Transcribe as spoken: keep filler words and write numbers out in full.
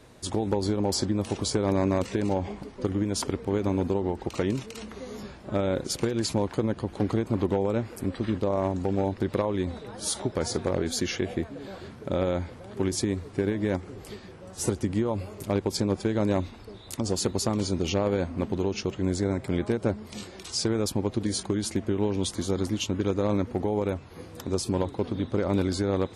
Zgodba oziroma vsebina fokusirana na temo trgovine s prepovedano drogo kokain. Sprejeli smo kar nekaj konkretne dogovore in tudi, da bomo pripravili skupaj, se pravi vsi šefi policiji te regije, strategijo ali oceno tveganja za vse posamezne države na področju organizirane kriminalitete. Seveda smo pa tudi izkoristili priložnosti za različne bilateralne pogovore, da smo lahko tudi preanalizirali